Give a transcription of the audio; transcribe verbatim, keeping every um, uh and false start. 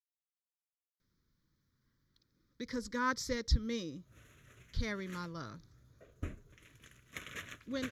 Because God said to me, carry my love. When